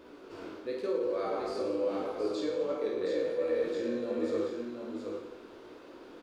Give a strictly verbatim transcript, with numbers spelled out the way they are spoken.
で今日はその土地を分けて、えー、順の溝順の溝